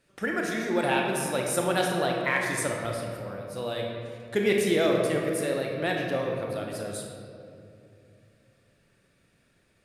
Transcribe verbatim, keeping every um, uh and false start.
Pretty much usually what happens is like someone has to like actually set a precedent for it. So like could be a T O. T O could say like imagine Joe comes out and he says,